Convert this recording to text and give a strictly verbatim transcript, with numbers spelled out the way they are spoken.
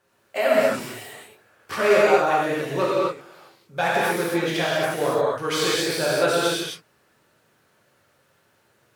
Everything. Pray about everything. Look, look. Back to Philippians chapter four, verse six and seven. Let's just